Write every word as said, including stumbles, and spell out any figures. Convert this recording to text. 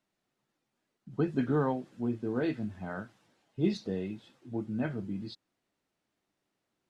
With the girl with the raven hair, his days would never be the same.